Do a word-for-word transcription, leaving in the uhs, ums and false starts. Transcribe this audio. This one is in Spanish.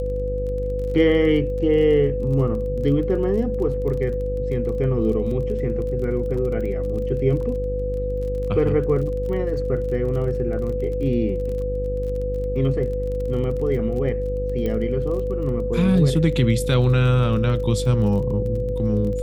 Que, que, bueno, digo intermedia, pues porque siento que no duró mucho, siento que es algo que duraría mucho tiempo. Pero Ajá. recuerdo que me desperté una vez en la noche y, y no sé, no me podía mover. Sí, abrí los ojos, pero no me podía ah, mover. Ah, eso de que viste una, una cosa mo, como